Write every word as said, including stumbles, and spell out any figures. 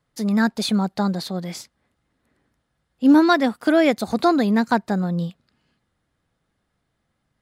になってしまったんだそうです。今まで黒いやつほとんどいなかったのに、